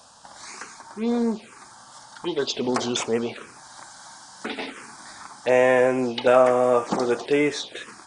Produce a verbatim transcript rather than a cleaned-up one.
Mm, vegetable juice maybe. And uh, for the taste,